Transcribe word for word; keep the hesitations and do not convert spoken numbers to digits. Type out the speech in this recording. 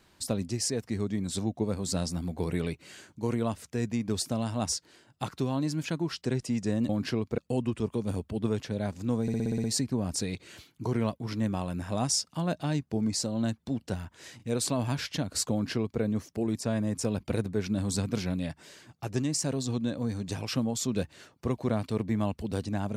Stali desiatky hodín zvukového záznamu gorily. Gorila vtedy dostala hlas. Aktuálne sme však už tretí deň končil pre od útorkového podvečera v novej situácii. Gorila už nemá len hlas, ale aj pomyselné pútá. Jaroslav Haščák skončil pre ňu v policajnej cele predbežného zadržania. A dnes sa rozhodne o jeho ďalšom osude. Prokurátor by mal podať návrh